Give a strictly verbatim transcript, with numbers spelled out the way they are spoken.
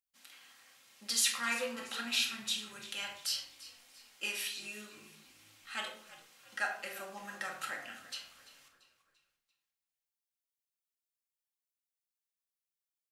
describing the punishment you would get if you had got, if a woman got pregnant.